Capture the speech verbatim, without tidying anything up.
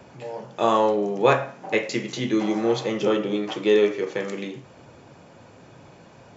uh what activity do you most enjoy doing together with your family?